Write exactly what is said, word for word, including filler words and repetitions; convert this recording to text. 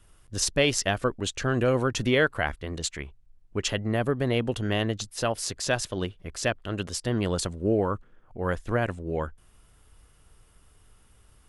The space effort was turned over to the aircraft industry, which had never been able to manage itself successfully except under the stimulus of war or a threat of war.